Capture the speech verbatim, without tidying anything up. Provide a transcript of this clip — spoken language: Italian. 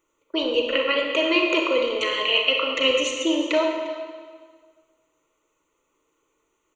quindi prevalentemente collinare, è contraddistinto